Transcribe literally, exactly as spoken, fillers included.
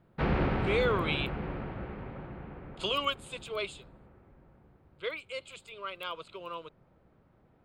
very fluid situation. Very interesting right now what's going on with